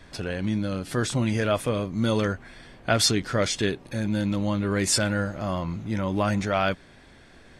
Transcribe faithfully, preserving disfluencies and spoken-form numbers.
today. I mean, the first one he hit off of Miller, absolutely crushed it, and then the one to right center, um, you know, line drive.